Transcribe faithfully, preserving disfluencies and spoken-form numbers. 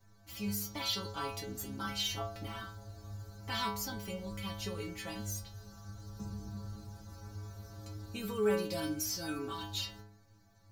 A few special items in my shop now. Perhaps something will catch your interest. You've already done so much.